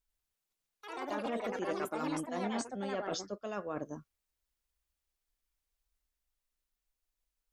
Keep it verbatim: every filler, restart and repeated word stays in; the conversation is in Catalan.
Cabra que tira cap a la muntanya, no hi ha pastor que la guarda.